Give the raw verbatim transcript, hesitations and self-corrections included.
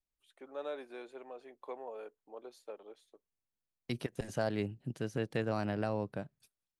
Es que una nariz debe ser más incómodo de molestar el resto. Y que te salen, entonces te van a la boca.